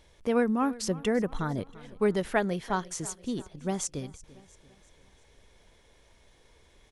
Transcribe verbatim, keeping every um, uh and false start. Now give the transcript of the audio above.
There were marks of dirt upon it, where the friendly fox's feet had rested.